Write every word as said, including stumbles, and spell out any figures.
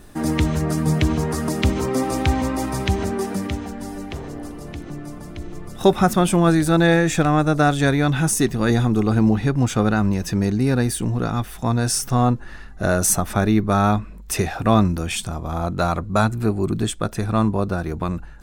خب حتما شما عزیزان شنونده در جریان هستید. آقای حمدالله محب مشاور امنیت ملی رئیس جمهور افغانستان سفری به تهران داشته و در بدو ورودش به تهران با دریابان